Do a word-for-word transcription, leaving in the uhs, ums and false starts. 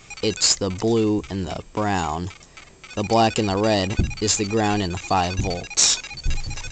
it's the blue and the brown. The black and the red is the ground and the five volts.